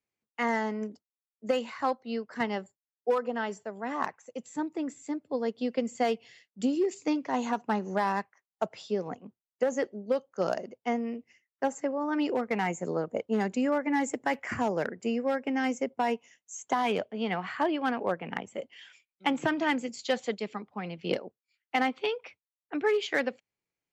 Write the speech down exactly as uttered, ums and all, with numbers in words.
and they help you kind of organize the racks. It's something simple. Like you can say, do you think I have my rack appealing? Does it look good? And they'll say, well, let me organize it a little bit. You know, do you organize it by color? Do you organize it by style? You know, how do you want to organize it? And sometimes it's just a different point of view. And I think, I'm pretty sure the